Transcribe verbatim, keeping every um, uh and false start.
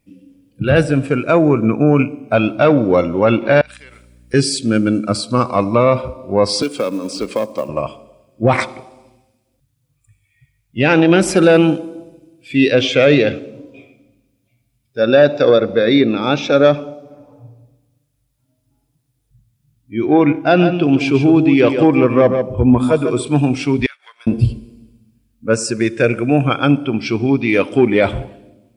لازم في الأول نقول الأول والآخر اسم من أسماء الله وصفة من صفات الله وحده. يعني مثلا في أشعياء ثلاثة وأربعين عشرة يقول أنتم شهودي يقول الرب. هم خدوا اسمهم شهود يهوه من دي، بس بيترجموها أنتم شهودي يقول يهوه.